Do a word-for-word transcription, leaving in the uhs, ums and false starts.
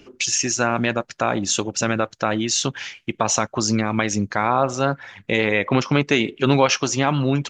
precisar me adaptar a isso, eu vou precisar me adaptar a isso e passar a cozinhar mais em casa. É, como eu te comentei, eu não gosto de cozinhar muito